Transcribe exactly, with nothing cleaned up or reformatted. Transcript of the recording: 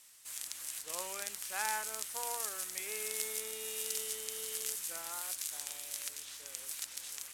Go inside of for me, the